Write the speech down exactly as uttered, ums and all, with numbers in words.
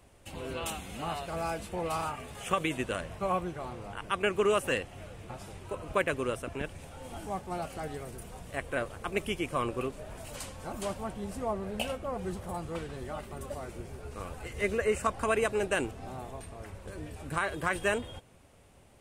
মাছ কালাই ছোলা সবই দিতে হয়। সবই খাওয়া যায়। আপনার গরু আছে? কয়টা গরু আছে আপনার? একটা। আপনি কি কি খাওয়ান গরু? এগুলো এই সব খাবারই আপনি দেন? ঘাস দেন?